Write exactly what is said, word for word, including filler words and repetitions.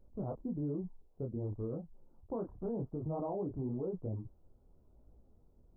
Perhaps you do, said the Emperor, for experience does not always mean wisdom.